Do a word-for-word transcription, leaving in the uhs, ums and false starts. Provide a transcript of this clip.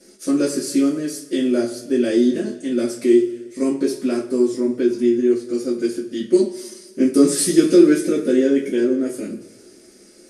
Son las sesiones en las de la ira, en las que rompes platos, rompes vidrios, cosas de ese tipo. Entonces yo tal vez trataría de crear una franquicia